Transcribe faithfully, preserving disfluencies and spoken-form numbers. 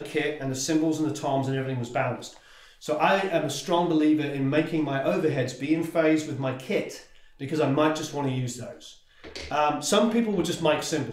kit and the cymbals and the toms and everything was balanced. So I am a strong believer in making my overheads be in phase with my kit because I might just want to use those. Um, some people will just mic cymbals.